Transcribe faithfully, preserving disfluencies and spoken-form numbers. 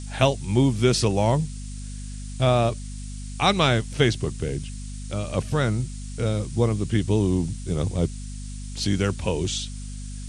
help move this along. Uh, on my Facebook page, uh, a friend, uh, one of the people who, you know, I see their posts,